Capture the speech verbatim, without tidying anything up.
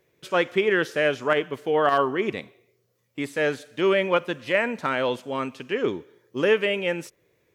Just like Peter says right before our reading. He says, doing what the Gentiles want to do, living in